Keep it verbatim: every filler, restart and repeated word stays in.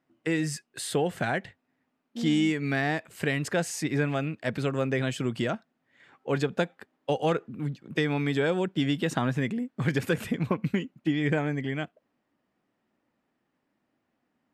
is so fat कि मैं friends का सीजन वन एपिसोड वन देखना शुरू किया और जब तक और तेरी मम्मी जो है वो टीवी के सामने से निकली और जब तक तेरी मम्मी टीवी के सामने निकली ना